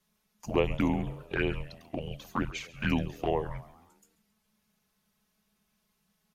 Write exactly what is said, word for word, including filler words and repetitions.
Glendo and Old French Mill Farm.